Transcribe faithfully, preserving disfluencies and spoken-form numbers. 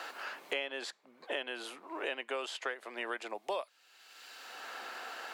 and is and is and it goes straight from the original book.